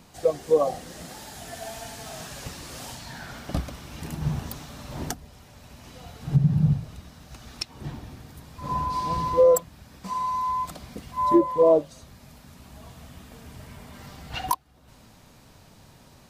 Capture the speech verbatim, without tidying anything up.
Danke. Two plugs.